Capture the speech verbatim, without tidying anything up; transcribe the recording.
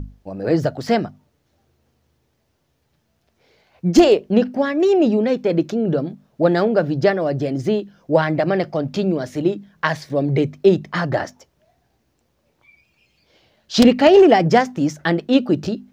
wameweza kusema. Je, ni kwa nini United Kingdom wanaunga vijana wa Gen Z waandamane continuously as from date eighth August? Shirika hili la Justice and Equity